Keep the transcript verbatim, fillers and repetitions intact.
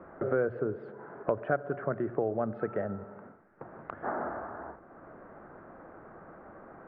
Verses of chapter twenty-four once again.